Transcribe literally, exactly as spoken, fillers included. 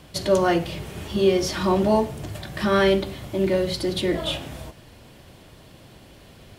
Still, like, he is humble, kind, and goes to church.